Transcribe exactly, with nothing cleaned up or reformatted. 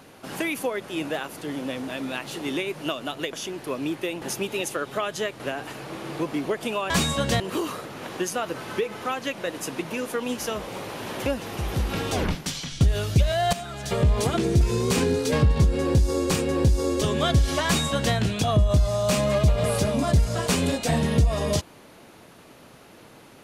three forty in the afternoon. I'm, I'm actually late. No, not late. Rushing to a meeting. This meeting is for a project that we'll be working on. So then, whew, this is not a big project, but it's a big deal for me. So, yeah. So much faster than more. So much faster than more.